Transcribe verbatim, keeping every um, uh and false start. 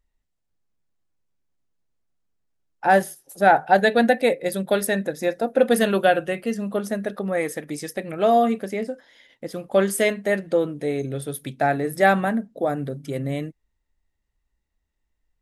Haz, o sea, haz de cuenta que es un call center, ¿cierto? Pero pues en lugar de que es un call center como de servicios tecnológicos y eso, es un call center donde los hospitales llaman cuando tienen